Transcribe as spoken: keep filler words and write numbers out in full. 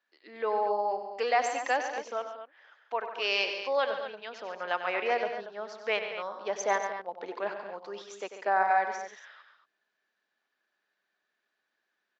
lo clásicas que son, porque todos los niños, o bueno, la mayoría de los niños ven, ¿no? Ya sean como películas como tú dijiste, Cars,